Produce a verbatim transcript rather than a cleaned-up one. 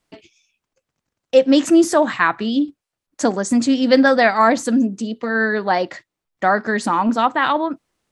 it makes me so happy to listen to, even though there are some deeper, like darker songs off that album.